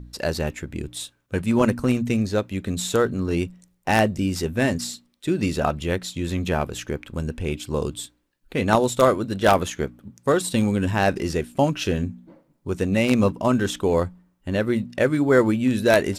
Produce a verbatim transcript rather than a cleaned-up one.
as attributes. But if you want to clean things up, you can certainly add these events to these objects using JavaScript when the page loads. Okay, now we'll start with the JavaScript. First thing we're going to have is a function with a name of underscore, and every everywhere we use that, it's